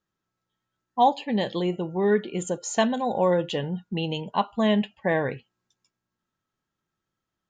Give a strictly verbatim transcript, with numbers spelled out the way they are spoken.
Alternately, the word is of Seminole origin, meaning upland prairie.